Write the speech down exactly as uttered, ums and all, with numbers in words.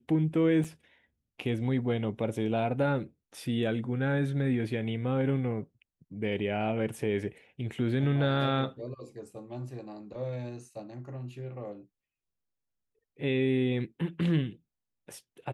punto es que es muy bueno, parce. La verdad, si alguna vez medio se anima a ver uno, debería verse ese. Incluso en Imagínate que una... todos los que están mencionando están en Crunchyroll. eh, es-